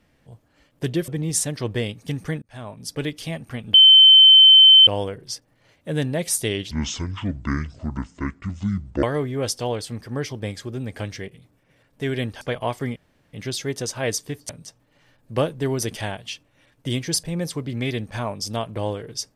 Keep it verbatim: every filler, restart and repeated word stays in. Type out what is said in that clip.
The Japanese central bank can print pounds, but it can't print dollars. In the next stage, the central bank would effectively borrow U S dollars from commercial banks within the country. They would entice by offering interest rates as high as fifty percent. But there was a catch. The interest payments would be made in pounds, not dollars.